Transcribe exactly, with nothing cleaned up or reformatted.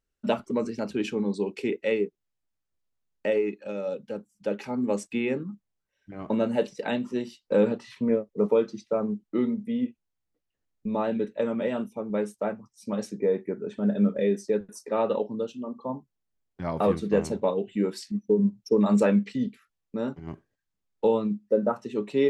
dachte man sich natürlich schon nur so, okay, ey, ey, äh, da, da kann was gehen. Ja. Und dann hätte ich eigentlich, äh, hätte ich mir, oder wollte ich dann irgendwie mal mit M M A anfangen, weil es da einfach das meiste Geld gibt. Ich meine, M M A ist jetzt gerade auch in Deutschland angekommen. Ja, aber zu der Zeit war auch U F C schon, schon an seinem Peak. Ne? Ja. Und dann dachte ich, okay,